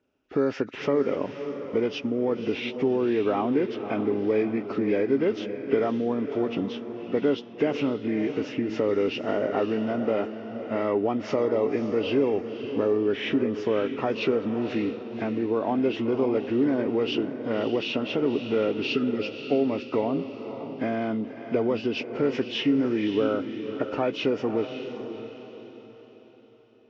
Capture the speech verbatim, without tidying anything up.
perfect photo, but it's more the story around it and the way we created it that are more important. But there's definitely a few photos. I, I remember uh, one photo in Brazil where we were shooting for a kitesurf movie, and we were on this little lagoon, and it was uh, was sunset. The, the sun was almost gone, and there was this perfect scenery where a kitesurfer was